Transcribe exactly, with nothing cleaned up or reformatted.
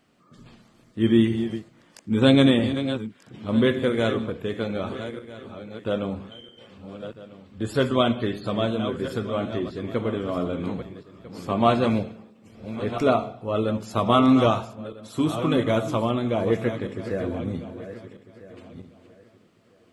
ఇది నిజంగానే అంబేద్కర్ గారు ప్రత్యేకంగా తను డిసడ్వాంటేజ్ సమాజంలో డిసడ్వాంటేజ్ వెనుకబడిన వాళ్ళను సమాజము ఎట్లా వాళ్ళని సమానంగా చూసుకునే కాదు సమానంగా అయ్యేటట్టు ఎట్లా చేయాలని